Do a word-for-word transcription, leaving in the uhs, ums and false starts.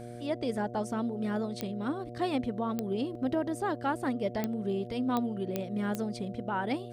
ရက်သေးစားတောက်စားမှုအများဆုံးအချိန်မှာခိုက်ရန်ဖြစ်ပွားမှုတွေမတော်တဆကားဆိုင်ကတိုင်မှုတွေတိမ်မှောက်မှုတွေလည်းအများဆုံးအချိန်ဖြစ်ပါတယ်